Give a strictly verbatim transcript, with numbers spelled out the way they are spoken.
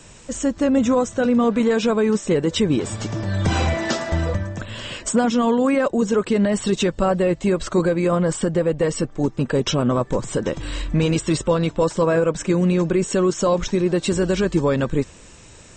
se te među ostalima obilježavaju sljedeće vijesti. Snažna oluja uzrok je nesreće pada etiopskog aviona sa devedeset putnika i članova posade. Ministri spoljnih poslova Europske unije u Briselu saopštili da će zadržati vojno prisustvo